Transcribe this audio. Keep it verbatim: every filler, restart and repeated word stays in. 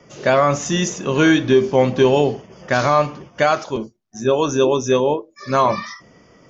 quarante-six rue de Pontereau, quarante-quatre, zéro zéro zéro, Nantes.